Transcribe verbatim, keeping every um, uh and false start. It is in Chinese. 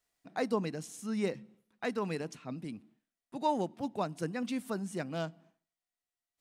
爱多美的事业，爱多美的产品。不过我不管怎样去分享呢，